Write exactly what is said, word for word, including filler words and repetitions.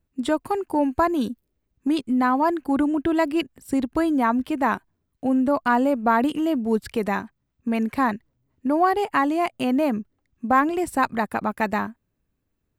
ᱡᱚᱠᱷᱚᱱ ᱠᱳᱢᱯᱟᱱᱤ ᱢᱤᱫ ᱱᱟᱶᱟᱱ ᱠᱩᱨᱩᱢᱩᱴᱩ ᱞᱟᱹᱜᱤᱫ ᱥᱤᱨᱯᱟᱹᱭ ᱧᱟᱢ ᱠᱮᱫᱟ ᱩᱱᱫᱚ ᱟᱞᱮ ᱵᱟᱹᱲᱤᱡ ᱞᱮ ᱵᱩᱡᱷ ᱠᱮᱫᱟ, ᱢᱮᱱᱠᱷᱟᱱ ᱱᱚᱶᱟ ᱨᱮ ᱟᱞᱮᱭᱟᱜ ᱮᱱᱮᱢ ᱵᱟᱝ ᱞᱮ ᱥᱟᱵ ᱨᱟᱠᱟᱵ ᱟᱠᱟᱫᱟ ᱾